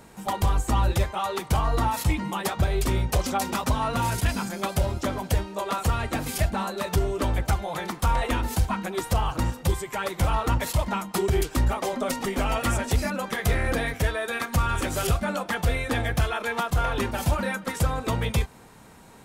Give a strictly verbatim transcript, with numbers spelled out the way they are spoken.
Fuerza letal y cala, Fit Maya baby, dos carnavales. Nenas en el bonche rompiendo las rayas. Y que dale duro, estamos en talla. Pacanista, música y grala. Explota, curil, cagota, espiral. Esa chica es lo que quiere, que le den más. Esa es lo que es lo que pide, que tal arrebatar. Y está por el piso, no mini.